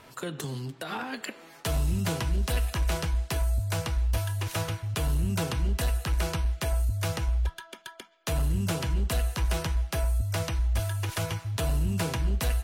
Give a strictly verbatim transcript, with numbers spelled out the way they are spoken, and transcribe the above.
Kadum tak dum dum tak dum dum tak dum dum tak